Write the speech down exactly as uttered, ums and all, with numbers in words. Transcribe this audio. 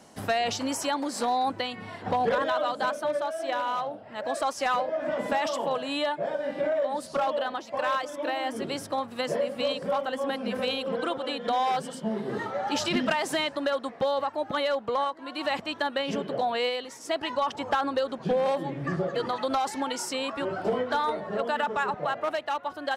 Festa, iniciamos ontem com o Carnaval da Ação Social, né, com o Social Festifolia, com os programas de C R A S, C R E S, Serviço de Convivência de Vínculo, Fortalecimento de Vínculo, Grupo de Idosos. Estive presente no meio do povo, acompanhei o bloco, me diverti também junto com eles. Sempre gosto de estar no meio do povo, do, do nosso município. Então, eu quero aproveitar a oportunidade